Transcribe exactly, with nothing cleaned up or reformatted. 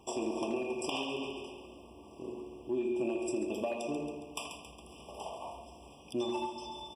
and connected. We connect in the battery. No.